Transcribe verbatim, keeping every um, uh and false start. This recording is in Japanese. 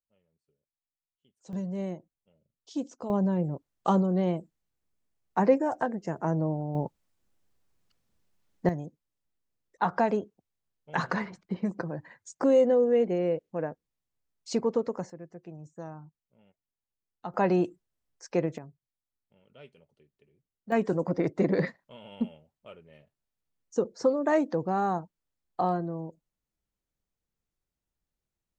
それね、火使わないの。あのね、あれがあるじゃん。あの、何明かり。明かりっていうか、ほら、机の上で、ほら、仕事とかするときにさ、明かりつけるじゃん。ライトのこと言ってる？ライトのこと言ってる。うん、うん、あるね。そう、そのライトが、あの、